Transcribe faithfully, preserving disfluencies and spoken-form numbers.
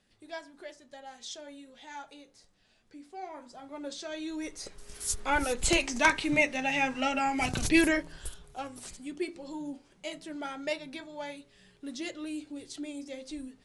You guys requested that I show you how it performs. I'm going to show you it on a text document that I have loaded on my computer. Um, you people who entered my mega giveaway legitly, which means that you